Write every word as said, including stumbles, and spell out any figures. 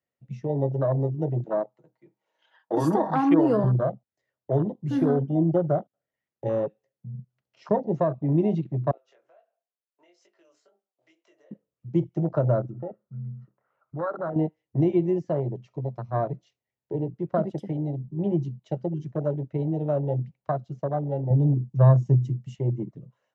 bir şey olmadığını anladığında beni rahat bırakıyor. İşte Onluk bir şey anlıyor. olduğunda onluk bir Hı şey hı. olduğunda da, eee, çok ufak bir minicik bir parça ver, nefsi kırılsın, bitti de. Bitti bu kadardı de. Bu arada, hani, ne yedirirsen yedir çikolata hariç, böyle bir Tabii parça ki. peynir, minicik çatal ucu kadar bir peynir vermem, bir parça salam vermem, onun rahatsız edecek bir şey değildir o.